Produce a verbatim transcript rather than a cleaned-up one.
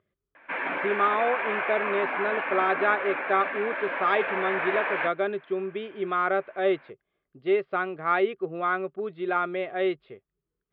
Simão international plaza एकटा ऊँच साठि मञ्जिलक गगनचुम्बी इमारत अछि जे शाङ्घाइक हुआङपू जिलामे अछि।